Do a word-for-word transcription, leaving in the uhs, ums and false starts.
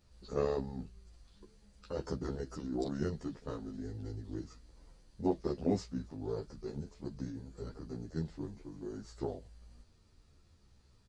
um, academically oriented family in many ways. Not that most people were academics, but the academic influence was very strong.